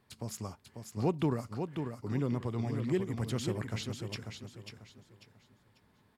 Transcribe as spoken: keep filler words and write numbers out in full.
Сползла. Вот дурак, вот дурак. Умиленно подумал Ильгель и потерся в Аркашина плечо.